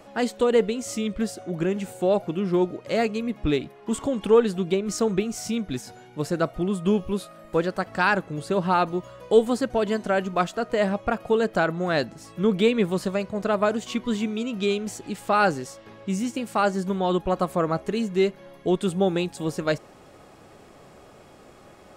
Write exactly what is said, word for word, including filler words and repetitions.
A história é bem simples, o grande foco do jogo é a gameplay. Os controles do game são bem simples, você dá pulos duplos, pode atacar com o seu rabo, ou você pode entrar debaixo da terra para coletar moedas. No game você vai encontrar vários tipos de minigames e fases. Existem fases no modo plataforma três D, outros momentos você vai